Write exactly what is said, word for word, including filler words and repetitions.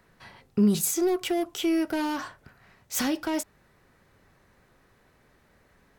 水の供給が再開